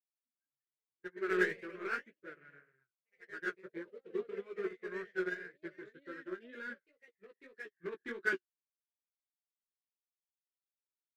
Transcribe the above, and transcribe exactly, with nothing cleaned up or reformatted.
Che monarei, siamo nati per ragazzi che ho avuto modo di conoscere sempre il settore giovanile, l'ottimo calcio.